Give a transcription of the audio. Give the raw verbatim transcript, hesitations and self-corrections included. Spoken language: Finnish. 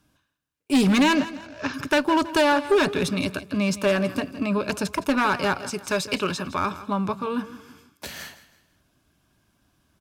ihminen tai kuluttaja hyötyisi niitä, niistä ja niitä, niin kuin, että se olisi kätevää ja sitten se olisi edullisempaa lompakolle.